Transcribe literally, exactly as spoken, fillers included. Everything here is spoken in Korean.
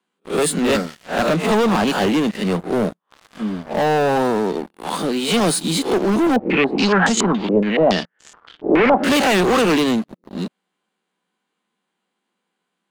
그래서 네. 약간 평은 많이 갈리는 편이었고, 음. 어, 이제 와서, 이제 또 울고 먹기로 이걸 하시는 분인데, 워낙 플레이 타임이 오래 걸리는